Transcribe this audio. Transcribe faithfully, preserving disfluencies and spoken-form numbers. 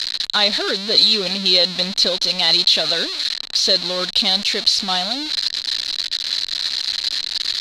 "I heard that you and he had been tilting at each other," said Lord Cantrip, smiling.